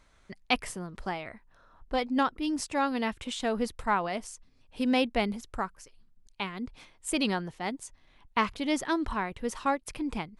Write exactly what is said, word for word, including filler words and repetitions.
an excellent player, but not being strong enough to show his prowess, he made Ben his proxy, and, sitting on the fence, acted as umpire to his heart's content.